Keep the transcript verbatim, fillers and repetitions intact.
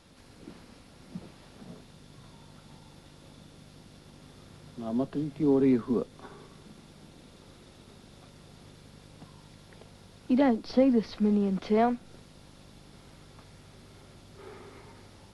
Mama tu ki ore hua. You don't see this many in town.